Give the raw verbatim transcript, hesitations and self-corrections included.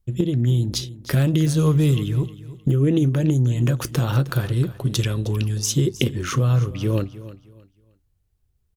ebiri mingi kandi izooba eryo nyowe nimba ninyenda kutaaha kare kugira ngu nyozye ebijwaro byona.